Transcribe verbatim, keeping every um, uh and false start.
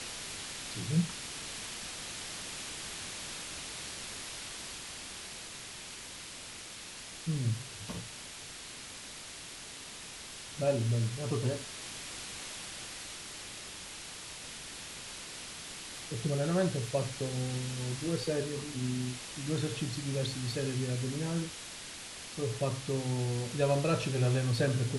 Sì. Mm. Bello, bello. Beato te. Settimanalmente ho fatto due serie di due esercizi diversi di serie di addominali. Poi ho fatto gli avambracci che li alleno sempre